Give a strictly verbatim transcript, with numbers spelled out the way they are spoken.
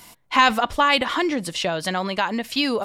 have applied hundreds of shows and only gotten a few